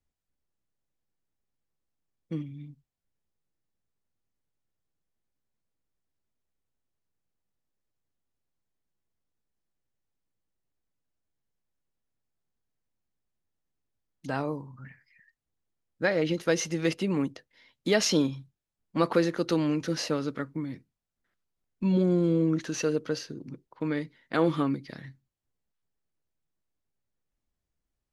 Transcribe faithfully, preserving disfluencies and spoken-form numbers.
Uhum. Da hora. Véi, a gente vai se divertir muito. E assim, uma coisa que eu tô muito ansiosa pra comer. Muito ansiosa pra su- comer. É um ramen, cara.